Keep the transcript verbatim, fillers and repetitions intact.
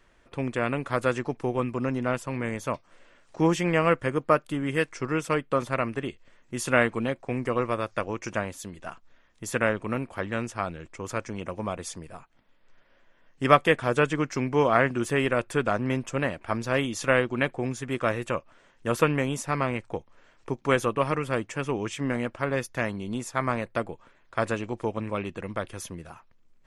통제하는 가자지구 보건부는 이날 성명에서 구호식량을 배급받기 위해 줄을 서 있던 사람들이 이스라엘군의 공격을 받았다고 주장했습니다. 이스라엘군은 관련 사안을 조사 중이라고 말했습니다. 이 밖에 가자지구 중부 알-누세이라트 난민촌에 밤사이 이스라엘군의 공습이 가해져 여섯 명이 사망했고 북부에서도 하루 사이 최소 오십 명의 팔레스타인인이 사망했다고 가자지구 보건관리들은 밝혔습니다.